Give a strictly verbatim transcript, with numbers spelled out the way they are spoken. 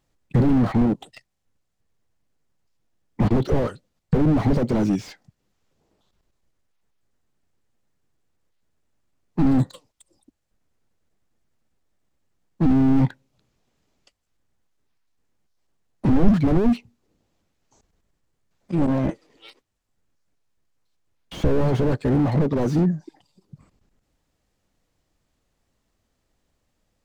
كريم محمود. محمود اه كريم محمود عبد العزيز. مم. مم. نور نور. آه، شبه شبه كريم محمود عبد العزيز.